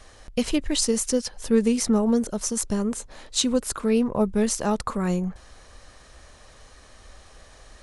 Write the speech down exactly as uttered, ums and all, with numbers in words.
If he persisted through these moments of suspense, she would scream or burst out crying.